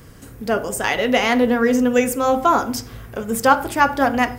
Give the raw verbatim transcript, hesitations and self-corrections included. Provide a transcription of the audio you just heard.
double-sided and in a reasonably small font, of the stop the trap dot net